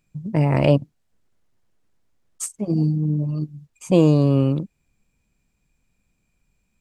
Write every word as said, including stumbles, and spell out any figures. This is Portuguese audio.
É, é, sim, sim.